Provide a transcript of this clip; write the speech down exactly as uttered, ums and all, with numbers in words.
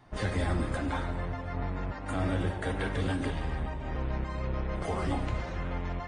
ചകയാൻ നിൽക്കണ്ട. കനല് കെട്ടിട്ടില്ലെങ്കിൽ പൊള്ളും.